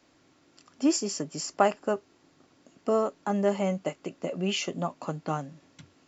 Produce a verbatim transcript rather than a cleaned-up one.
this is a despicable underhand tactic that we should not condone